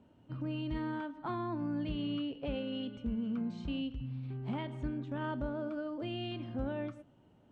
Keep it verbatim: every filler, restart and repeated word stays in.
Queen of only eighteen, she had some trouble with her